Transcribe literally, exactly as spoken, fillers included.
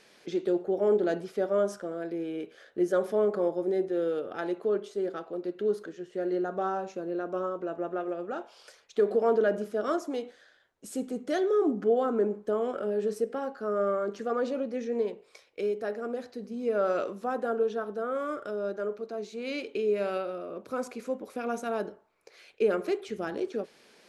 J'étais au courant de la différence quand les les enfants, quand on revenait de à l'école, tu sais, ils racontaient tous que je suis allé là-bas, je suis allé là-bas, bla bla bla bla bla. J'étais au courant de la différence, mais c'était tellement beau en même temps, heu, je sais pas, quand tu vas manger le déjeuner et ta grand-mère te dit, heu: «Va dans le jardin, heu, dans le potager et heu, prends ce qu'il faut pour faire la salade» et en fait, tu vas aller, tu vas